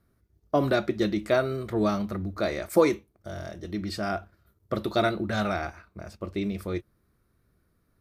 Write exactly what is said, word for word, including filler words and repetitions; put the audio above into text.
Om David jadikan ruang terbuka ya, void. Nah, jadi bisa pertukaran udara. Nah, seperti ini void.